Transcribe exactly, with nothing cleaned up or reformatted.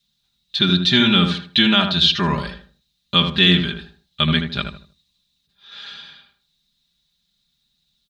to the tune of Do Not Destroy, of David, a Miktam.